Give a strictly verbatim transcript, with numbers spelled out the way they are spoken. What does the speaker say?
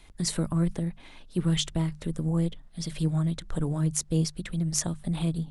As for Arthur, he rushed back through the wood, as if he wanted to put a wide space between himself and Hetty.